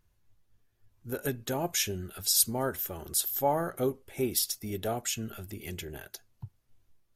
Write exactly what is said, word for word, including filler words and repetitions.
The adoption of smartphones far outpaced the adoption of the Internet.